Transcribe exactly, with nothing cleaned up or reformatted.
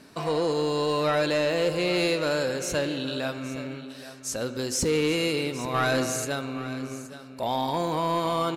अलैहि वसल्लम सबसे मुअज़्ज़म कौन